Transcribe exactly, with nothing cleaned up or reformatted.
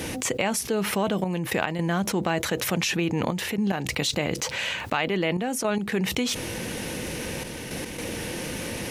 erste Forderungen für einen NATO-Beitritt von Schweden und Finnland gestellt. Beide Länder sollen künftig